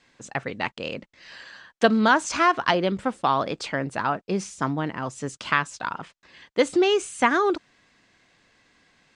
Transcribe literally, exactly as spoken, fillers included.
every decade. The must-have item for fall, it turns out, is someone else's cast-off. This may sound